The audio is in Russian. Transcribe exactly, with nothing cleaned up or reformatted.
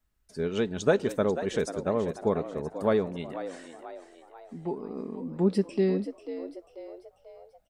Женя, ждать ли второго пришествия? Давай вот коротко, вот твое мнение. Будет ли